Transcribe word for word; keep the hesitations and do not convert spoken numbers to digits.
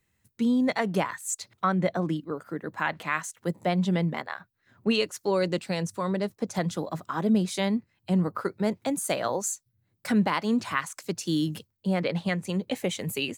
being a guest on the Elite Recruiter podcast with Benjamin Mena. We explored the transformative potential of automation in recruitment and sales, combating task fatigue and enhancing efficiencies,